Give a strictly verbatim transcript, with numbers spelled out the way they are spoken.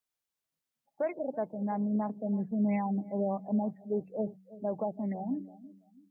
Zer gertatzen da min hartzen duzunean edo emaitzarik ez daukazunean?